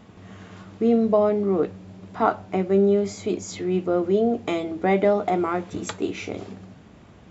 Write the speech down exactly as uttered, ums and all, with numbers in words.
Wimborne Road Park Avenue Suites River Wing and Braddell M R T Station